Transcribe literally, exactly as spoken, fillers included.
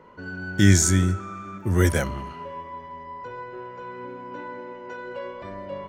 Easy Rhythm.